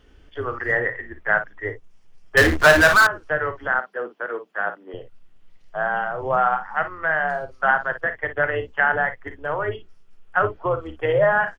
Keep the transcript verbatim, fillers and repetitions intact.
چه ببریای حزب تابلێ دەوی پەرلەمان سەرۆکلا بدە و سەرۆک تابلێ و ئەم بابەتە کە دەڕێ چالاکردنەوەی ئەو کۆمیتەیە